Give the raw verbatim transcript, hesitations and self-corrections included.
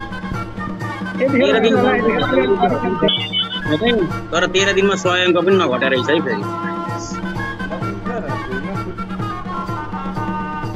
तेह्र दिन तर तेह्र दिनमा सय अङ्क पनि नघटे रहेछ है फेरि।